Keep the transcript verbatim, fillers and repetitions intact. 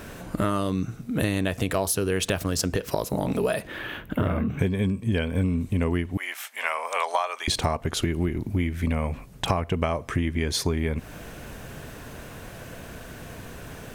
Um, and I think also there's definitely some pitfalls along the way. Um, right. and, and yeah, and you know, we, we've, you know, a lot of these topics we, we, we've, you know, talked about previously, and